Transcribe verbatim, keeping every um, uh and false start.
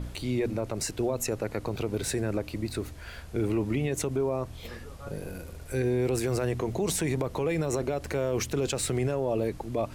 Jedna tam sytuacja taka kontrowersyjna dla kibiców w Lublinie, co była, rozwiązanie konkursu i chyba kolejna zagadka, już tyle czasu minęło, ale Kuba